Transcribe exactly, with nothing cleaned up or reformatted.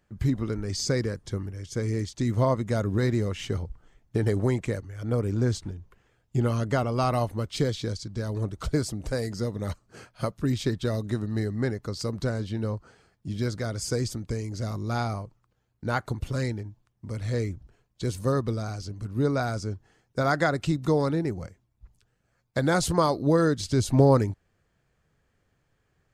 people and they say that to me. They say, hey, Steve Harvey got a radio show. Then they wink at me. I know they're listening. You know, I got a lot off my chest yesterday. I wanted to clear some things up, and I, I appreciate y'all giving me a minute, because sometimes, you know, you just got to say some things out loud, not complaining, but, hey, just verbalizing, but realizing that I got to keep going anyway. And that's my words this morning.